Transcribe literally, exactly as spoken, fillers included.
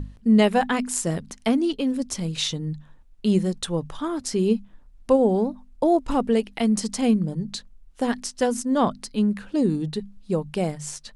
Never accept any invitation, either to a party, ball, or public entertainment that does not include your guest.